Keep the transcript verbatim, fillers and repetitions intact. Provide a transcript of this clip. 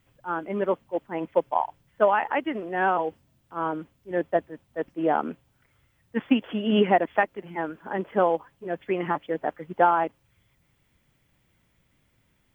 um, in middle school playing football. So I, I didn't know, um, you know, that the, that the um, the C T E had affected him until, you know, three and a half years after he died.